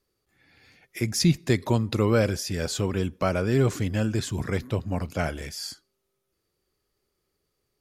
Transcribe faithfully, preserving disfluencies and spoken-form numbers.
Existe controversia sobre el paradero final de sus restos mortales.